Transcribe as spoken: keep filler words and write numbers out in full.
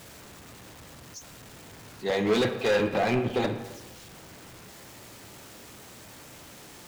يعني بيقول لك انت عندك